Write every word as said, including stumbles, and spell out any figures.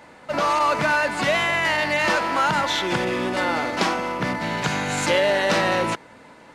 Много денег, машина.